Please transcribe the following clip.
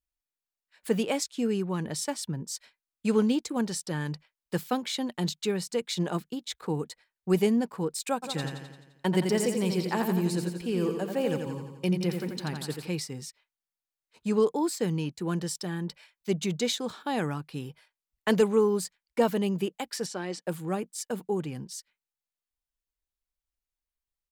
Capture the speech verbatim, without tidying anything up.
For the S Q E one assessments, you will need to understand the function and jurisdiction of each court within the court structure and the designated avenues of appeal available in different types of cases. You will also need to understand the judicial hierarchy and the rules governing the exercise of rights of audience.